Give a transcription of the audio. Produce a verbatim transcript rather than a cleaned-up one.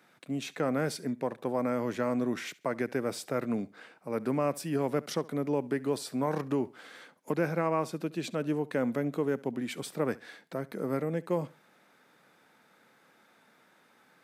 Knížka ne z importovaného žánru špagety westernů, ale domácího vepřoknedlo bigos nordu. Odehrává se totiž na divokém venkově poblíž Ostravy. Tak, Veroniko...